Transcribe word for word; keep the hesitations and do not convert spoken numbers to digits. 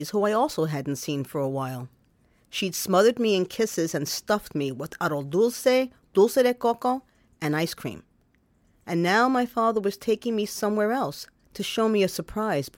who I also hadn't seen for a while. She'd smothered me in kisses and stuffed me with arroz dulce, dulce de coco, and ice cream. And now my father was taking me somewhere else to show me a surprise